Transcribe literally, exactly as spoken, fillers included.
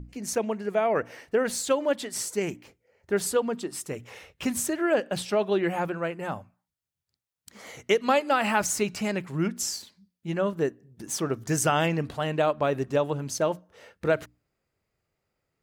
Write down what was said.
seeking someone to devour. There is so much at stake. There's so much at stake. Consider a, a struggle you're having right now. It might not have satanic roots, you know, that, that sort of designed and planned out by the devil himself, but I